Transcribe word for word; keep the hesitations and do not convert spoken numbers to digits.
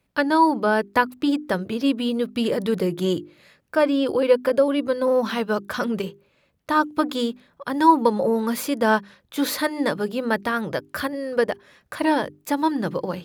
ꯑꯅꯧꯕ ꯇꯥꯛꯄꯤ ꯇꯝꯕꯤꯔꯤꯕꯤ ꯅꯨꯄꯤ ꯑꯗꯨꯗꯒꯤ ꯀꯔꯤ ꯑꯣꯏꯔꯛꯀꯗꯧꯔꯤꯕꯅꯣ ꯍꯥꯏꯕ ꯈꯪꯗꯦ꯫ ꯇꯥꯛꯄꯒꯤ ꯑꯅꯧꯕ ꯃꯑꯣꯡ ꯑꯁꯤꯗ ꯆꯨꯁꯟꯅꯕꯒꯤ ꯃꯇꯥꯡꯗ ꯈꯟꯕꯗ ꯈꯔ ꯆꯃꯝꯅꯕ ꯑꯣꯏ꯫